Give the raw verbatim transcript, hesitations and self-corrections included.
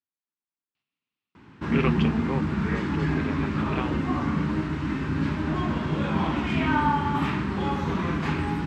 유럽 쪽으로 유럽 쪽으로 가라.